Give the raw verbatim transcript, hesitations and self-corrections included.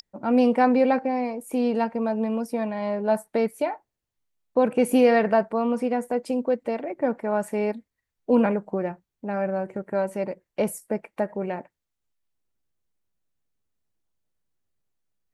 A mí, en cambio, la que sí, la que más me emociona es La Spezia, porque si de verdad podemos ir hasta Cinque Terre, creo que va a ser una locura. La verdad, creo que va a ser espectacular.